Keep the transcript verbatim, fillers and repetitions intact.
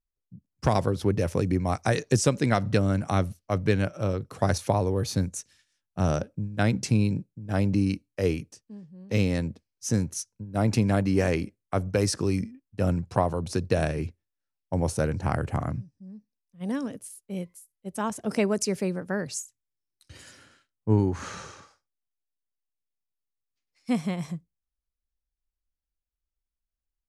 Proverbs would definitely be my, I, it's something I've done. I've, I've been a, a Christ follower since uh, nineteen ninety-eight. Mm-hmm. And since nineteen ninety-eight, I've basically done Proverbs a day almost that entire time. Mm-hmm. I know it's, it's, it's awesome. Okay. What's your favorite verse? Ooh.